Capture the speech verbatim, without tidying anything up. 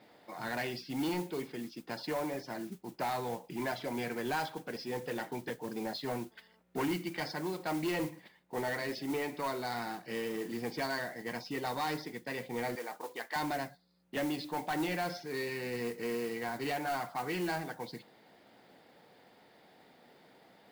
agradecimiento y felicitaciones al diputado Ignacio Mier Velasco, presidente de la Junta de Coordinación Política. Saludo también con agradecimiento a la eh, licenciada Graciela Báez, secretaria general de la propia Cámara, y a mis compañeras eh, eh, Adriana Favela, la consejera